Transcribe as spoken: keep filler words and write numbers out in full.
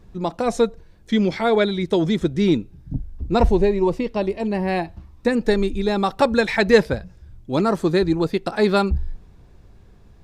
المقاصد في محاولة لتوظيف الدين. نرفض هذه الوثيقة لأنها تنتمي إلى ما قبل الحداثة، ونرفض هذه الوثيقة أيضا